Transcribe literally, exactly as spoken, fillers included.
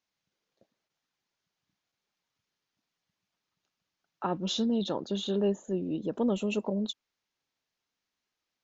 而不是那种就是类似于也不能说是工具。